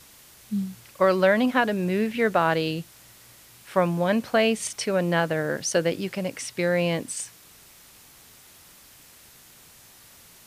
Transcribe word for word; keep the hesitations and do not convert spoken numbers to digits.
Mm. Or learning how to move your body from one place to another so that you can experience